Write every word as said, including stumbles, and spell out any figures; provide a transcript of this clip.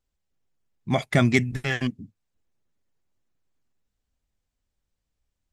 محكم جدا.